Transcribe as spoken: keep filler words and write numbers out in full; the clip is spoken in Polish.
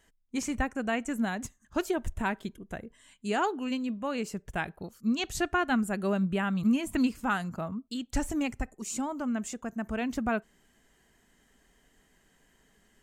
Jeśli tak, to dajcie znać. Chodzi o ptaki tutaj. Ja ogólnie nie boję się ptaków. Nie przepadam za gołębiami, nie jestem ich fanką. I czasem jak tak usiądą na przykład na poręczy balkonu,